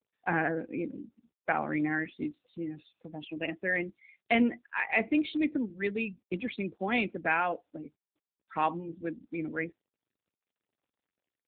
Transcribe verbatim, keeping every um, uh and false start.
uh, you know, ballerina, or she's she's a professional dancer, and and I think she made some really interesting points about like problems with you know race